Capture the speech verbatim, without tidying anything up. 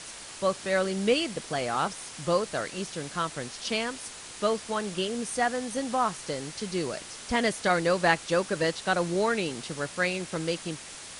Both barely made the playoffs. Both are Eastern Conference champs. Both won Game sevens in Boston to do it. Tennis star Novak Djokovic got a warning to refrain from making